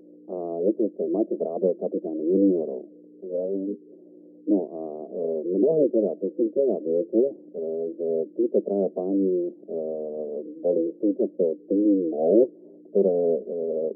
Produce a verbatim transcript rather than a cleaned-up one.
A je to ešte Maťo Vrábel, kapitán juniorov. No a e, mnohé teda tušíte a viete, e, že títo traja páni e, boli súčasťou tímov, ktoré e,